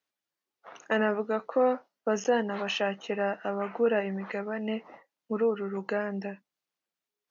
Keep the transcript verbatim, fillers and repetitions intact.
Anavuga ko bazanabashakira abagura imigabane muri uru ruganda